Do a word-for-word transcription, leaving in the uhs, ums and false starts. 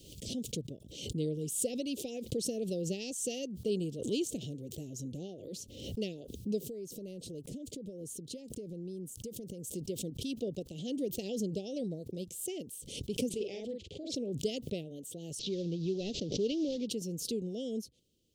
comfortable. Nearly seventy-five percent of those asked said they need at least one hundred thousand dollars. Now, the phrase financially comfortable is subjective and means different things to different people, but the one hundred thousand dollars mark makes sense because the average personal debt balance last year in the U S, including mortgages and student loans,